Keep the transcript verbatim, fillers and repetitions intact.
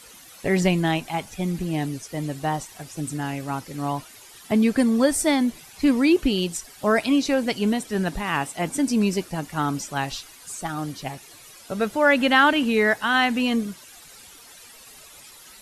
Thursday night at ten p.m. to spend the best of Cincinnati rock and roll. And you can listen to repeats or any shows that you missed in the past at cincymusic.com slash soundcheck. But before I get out of here, I being